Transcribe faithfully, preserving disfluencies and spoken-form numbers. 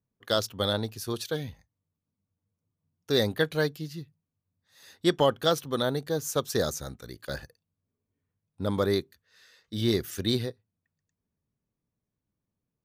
Podcast بنانے کی سوچ رہے ہیں تو اینکر ٹرائی کیجیے۔ یہ پوڈکاسٹ بنانے کا سب سے آسان طریقہ ہے۔ نمبر ایک، یہ فری ہے۔